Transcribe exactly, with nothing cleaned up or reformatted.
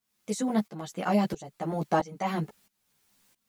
Suunnattomasti ajatus, että muuttaisin tähän